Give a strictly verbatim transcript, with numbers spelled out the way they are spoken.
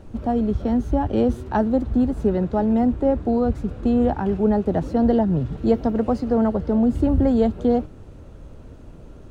Esta diligencia es advertir si eventualmente pudo existir alguna alteración de las mismas. Y esto a propósito de una cuestión muy simple, y es que